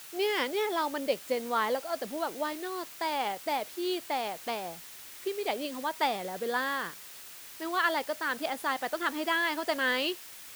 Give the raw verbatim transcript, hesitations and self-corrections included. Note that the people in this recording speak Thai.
เนี่ยเนี่ยเรามันเด็ก Gen Y แล้วก็เอาแต่พูดแบบ why not แต่แต่พี่แต่แต่พี่ไม่อยากได้ยินคำว่าแต่แล้วเบลล่าไม่ว่าอะไรก็ตามที่ assign ไปต้องทำให้ได้เข้าใจไหม